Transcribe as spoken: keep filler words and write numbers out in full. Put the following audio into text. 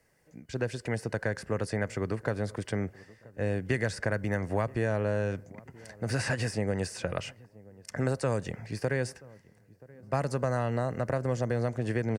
Przede wszystkim jest to taka eksploracyjna przygodówka, w związku z czym y, biegasz z karabinem w łapie, ale no w zasadzie z niego nie strzelasz. Natomiast o co chodzi? Historia jest bardzo banalna, naprawdę można by ją zamknąć w jednym